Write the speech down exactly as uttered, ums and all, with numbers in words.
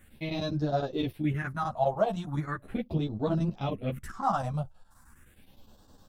And uh, if we have not already, we are quickly running out of time.